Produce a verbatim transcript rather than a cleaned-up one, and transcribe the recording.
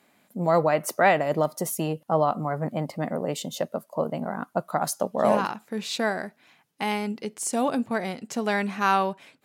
more widespread. I'd love to see a lot more of an intimate relationship of clothing around across the world. Yeah, for sure. And it's so important to learn how